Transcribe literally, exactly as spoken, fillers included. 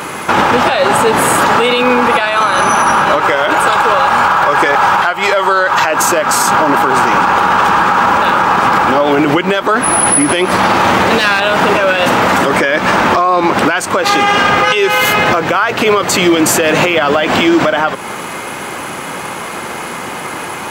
Because it's leading the guy on. Okay. It's so cool. Okay. Have you ever had sex on the first date? No. No, and would never? Do you think? No, I don't think I would. Okay. Um, last question. If a guy came up to you and said, hey, I like you, but I have a